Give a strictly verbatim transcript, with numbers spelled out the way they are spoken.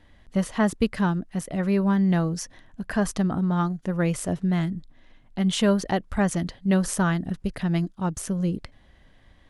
This has become, as everyone knows, a custom among the race of men, and shows at present no sign of becoming obsolete.